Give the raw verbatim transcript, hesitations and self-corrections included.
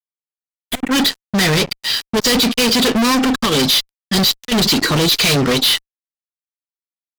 Edward Merrick was educated at Marlborough College and Trinity College, Cambridge.